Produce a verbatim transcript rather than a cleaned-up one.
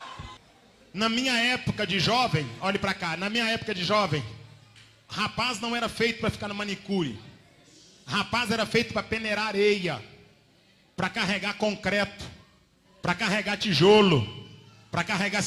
Na minha época de jovem, olhe pra cá, na minha época de jovem, rapaz não era feito para ficar no manicure. Rapaz era feito para peneirar areia, para carregar concreto, para carregar tijolo, para carregar